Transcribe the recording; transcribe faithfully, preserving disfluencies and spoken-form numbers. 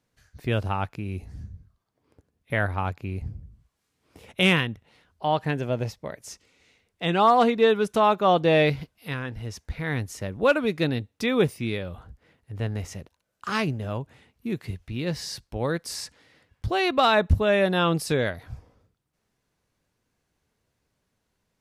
field hockey, air hockey, and all kinds of other sports. And all he did was talk all day. And his parents said, "What are we going to do with you?" And then they said, "I know, you could be a sports play-by-play announcer."